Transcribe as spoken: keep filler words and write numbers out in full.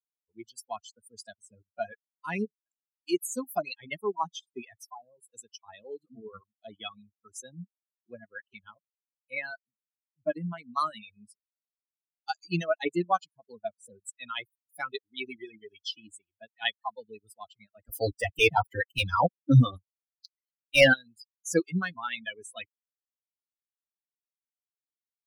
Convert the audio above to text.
We just watched the first episode, but I, it's so funny. I never watched The X-Files as a child or a young person whenever it came out. And, but in my mind, uh, you know what, I did watch a couple of episodes and I found it really, really, really cheesy, but I probably was watching it like a full decade after it came out. Uh-huh. And so in my mind, I was like,